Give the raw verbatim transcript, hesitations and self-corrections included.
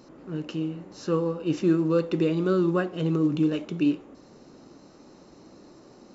okay so if you were to be animal what animal would you like to be